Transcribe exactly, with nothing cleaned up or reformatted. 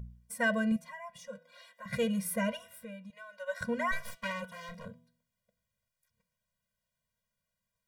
عصبانی ترم شد و خیلی سریع فردیناندو به خونه‌اش برگرداند.